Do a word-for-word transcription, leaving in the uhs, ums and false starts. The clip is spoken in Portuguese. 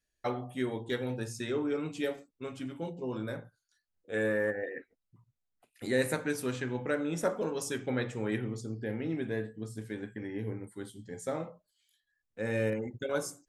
algo que, eu, que aconteceu e eu não tinha, não tive controle, né? É, e aí essa pessoa chegou para mim, sabe quando você comete um erro e você não tem a mínima ideia de que você fez aquele erro e não foi sua intenção? É, então, assim,